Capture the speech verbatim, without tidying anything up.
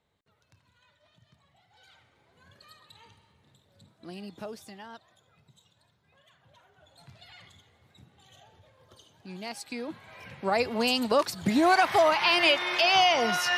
Laney posting up. Ionescu, right wing, looks beautiful, and it is.